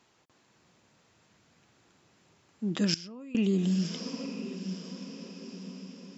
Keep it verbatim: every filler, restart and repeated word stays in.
джой лилий